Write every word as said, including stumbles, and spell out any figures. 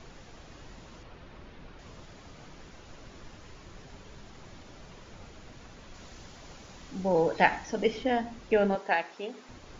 Boa, tá, só deixa eu anotar aqui.